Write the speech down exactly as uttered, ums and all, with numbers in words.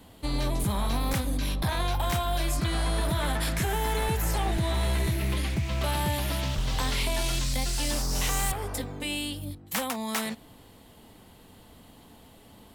Move on. I always knew I could hurt someone, but I hate that you had to be the one.